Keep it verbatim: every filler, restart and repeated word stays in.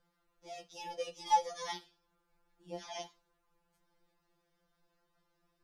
できるできないじゃない。いやね。